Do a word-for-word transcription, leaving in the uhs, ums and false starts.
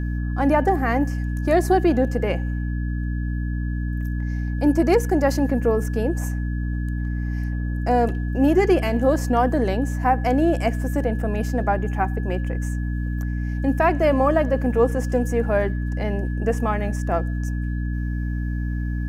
On the other hand, here's what we do today. In today's congestion control schemes, uh, neither the end host nor the links have any explicit information about the traffic matrix. In fact, they're more like the control systems you heard in this morning's talks.